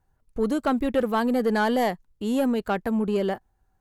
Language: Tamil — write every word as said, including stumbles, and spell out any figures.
புது கம்ப்யூட்டர் வாங்கினதுனால இஎம்ஐ கட்ட முடியல.